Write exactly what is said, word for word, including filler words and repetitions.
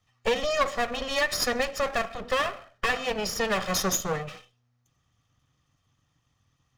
Elio familiak semetzat hartuta haien izena jaso zuen.